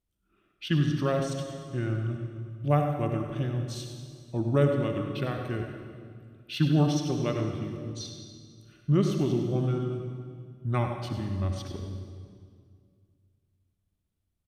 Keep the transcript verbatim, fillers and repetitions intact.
She was dressed in black leather pants, a red leather jacket. She wore stiletto heels. This was a woman not to be messed with.